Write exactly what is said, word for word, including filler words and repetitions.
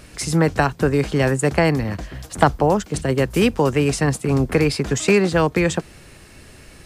μετά το δύο χιλιάδες δεκαεννέα. Στα πώς και στα γιατί που οδήγησαν στην κρίση του ΣΥΡΙΖΑ, ο οποίος